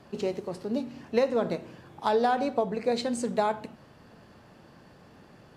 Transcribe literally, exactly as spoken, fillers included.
చేతికి వస్తుంది. లేదు అంటే అల్లాడి పబ్లికేషన్స్ డాట్